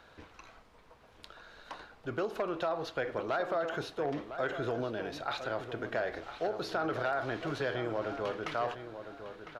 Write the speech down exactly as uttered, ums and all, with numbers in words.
De beeldfototafel spreekt wordt live uitgezonden en is achteraf te bekijken. Openstaande vragen en toezeggingen worden door de tafel